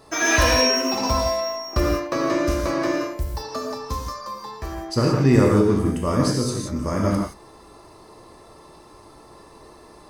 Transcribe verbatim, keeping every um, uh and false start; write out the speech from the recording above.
Seit Lea wirklich weiß, dass ich an Weihnachten